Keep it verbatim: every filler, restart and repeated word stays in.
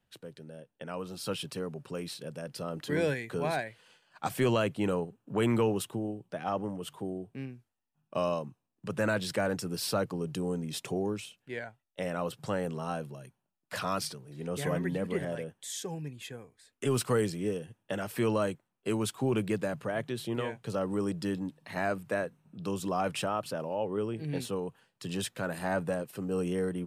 expecting that. And I was in such a terrible place at that time, too. Really? Why? I feel like, you know, Wait and Go was cool. The album was cool. Mm. Um, but then I just got into the cycle of doing these tours. Yeah. And I was playing live, like, constantly, you know, yeah, so I, I never had like, a... so many shows. It was crazy, yeah. And I feel like it was cool to get that practice, you know, because yeah. I really didn't have that those live chops at all, really. Mm-hmm. And so to just kind of have that familiarity